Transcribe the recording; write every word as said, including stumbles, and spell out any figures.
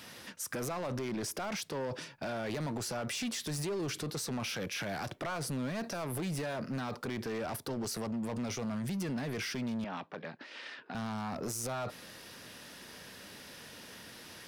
Сказала Daily Star, что э, я могу сообщить, что сделаю что-то сумасшедшее. Отпраздную это, выйдя на открытый автобус в, в обнаженном виде на вершине Неаполя. Э, за